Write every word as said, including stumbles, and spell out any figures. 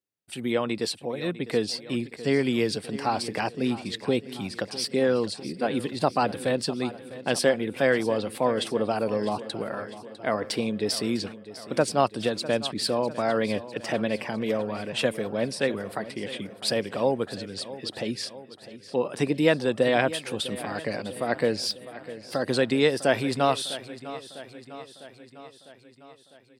to be only disappointed because he clearly is a fantastic athlete. He's quick, he's got the skills, he's not even he's not bad defensively, and certainly the player he was at Forest would have added a lot to our our team this season. But that's not the Jed Spence we saw, barring a, a ten minute cameo at a Sheffield Wednesday, where in fact he actually saved a goal because of his, his pace. But I think at the end of the day, I have to trust in Farke, and if Farke's Farke's idea is that he's not